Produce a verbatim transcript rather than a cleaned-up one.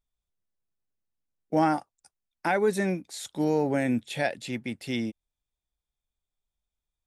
Well, I was in school when ChatGPT